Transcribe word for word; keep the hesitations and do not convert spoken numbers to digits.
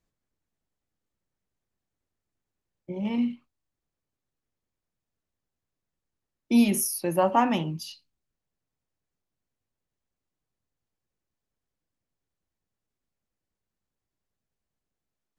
É. Isso, exatamente.